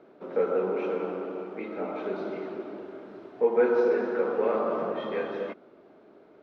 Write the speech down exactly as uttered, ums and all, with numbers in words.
Tadeuszem witam wszystkich obecnych kapłanów świeckich.